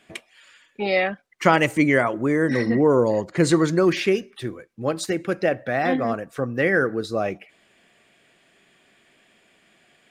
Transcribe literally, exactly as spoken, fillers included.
Yeah. Trying to figure out where in the world, because there was no shape to it. Once they put that bag mm-hmm. on it, from there, it was like,